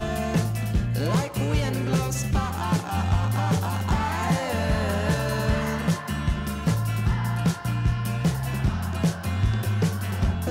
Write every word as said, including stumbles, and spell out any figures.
like wind blows by.